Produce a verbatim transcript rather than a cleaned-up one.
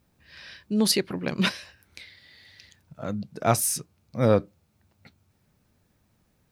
Но си е проблем. А, аз а,